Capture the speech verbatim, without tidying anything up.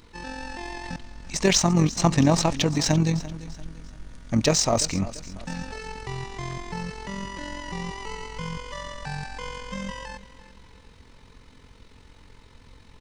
Is there some, something else after this ending? I'm just asking.